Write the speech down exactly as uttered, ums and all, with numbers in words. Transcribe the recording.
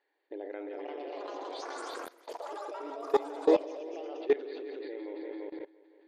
nella grande alegria.